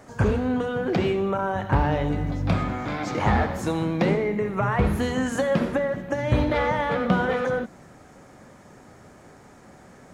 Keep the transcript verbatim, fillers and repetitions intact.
Couldn't believe my eyes. She had so many devices.